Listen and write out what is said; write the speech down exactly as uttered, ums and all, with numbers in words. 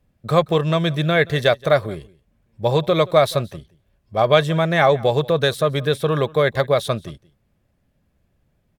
ମାଘ ପୂର୍ଣ୍ଣମୀ ଦିନ ଏଠି ଯାତ୍ରା ହୁଏ, ବହୁତ ଲୋକ ଆସନ୍ତି, ବାବାଜୀମାନେ ଆଉ ବହୁତ ଦେଶ ବିଦେଶରୁ ଲୋକ ଏଠାକୁ ଆସନ୍ତି ।